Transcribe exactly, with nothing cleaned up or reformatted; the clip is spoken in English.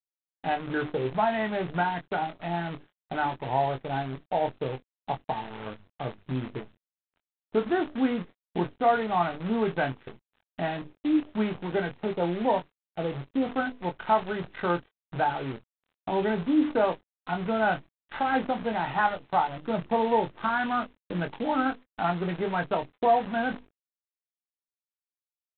and you're safe. My name is Max. I am an alcoholic, and I'm also a follower of Jesus. So this week, we're starting on a new adventure. And each week, we're going to take a look at a different Recovery Church value. And we're going to do so, I'm going to try something I haven't tried. I'm going to put a little timer in the corner, and I'm going to give myself twelve minutes